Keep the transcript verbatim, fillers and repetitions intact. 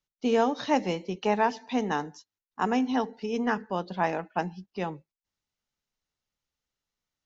Diolch hefyd i Gerallt Pennant am ein helpu i nabod rhai o'r planhigion